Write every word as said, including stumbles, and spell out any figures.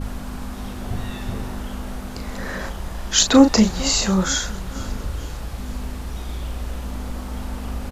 что ты несешь